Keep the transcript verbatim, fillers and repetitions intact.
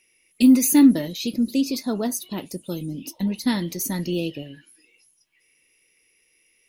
In December, she completed her WestPac deployment and returned to San Diego.